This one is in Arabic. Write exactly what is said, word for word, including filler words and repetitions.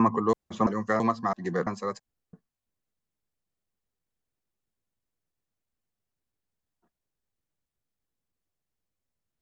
كلهم اليوم فيها ما اسمع الجبال كنسلت